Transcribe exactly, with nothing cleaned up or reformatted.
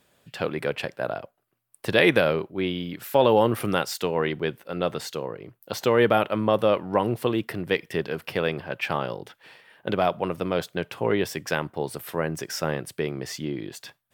totally go check that out. Today, though, we follow on from that story with another story, a story about a mother wrongfully convicted of killing her child, and about one of the most notorious examples of forensic science being misused.